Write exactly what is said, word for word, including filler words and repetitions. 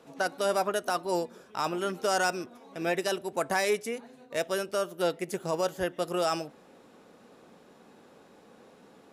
रक्ताक्त होगा फल ताको एम्बुलेंस द्वारा मेडिकल को पठाई एपर्यंत किसी खबर से पाखु आम